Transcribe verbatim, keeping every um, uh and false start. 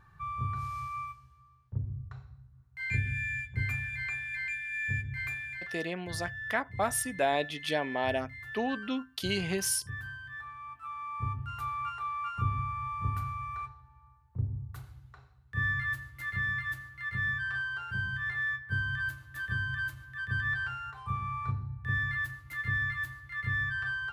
Teremos a capacidade de amar a tudo que res